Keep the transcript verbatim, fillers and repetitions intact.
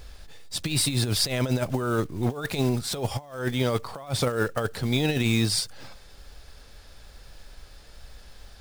species of salmon that we're working so hard, you know, across our, our communities